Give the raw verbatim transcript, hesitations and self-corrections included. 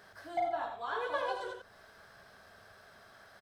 คือแบบว่า